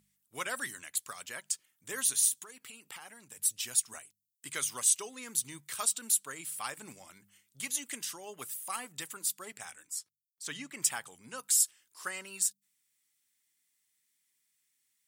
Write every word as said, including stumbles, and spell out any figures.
Whatever your next project, there's a spray paint pattern that's just right. Because Rust-Oleum's new Custom Spray five in one gives you control with five different spray patterns, so you can tackle nooks, crannies,